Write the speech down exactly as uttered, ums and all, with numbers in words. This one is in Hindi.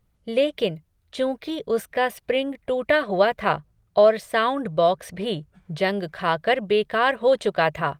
लेकिन, चूंकि उसका स्प्रिंग टूटा हुआ था, और साउंड बॉक्स भी, जंग खाकर बेकार हो चुका था,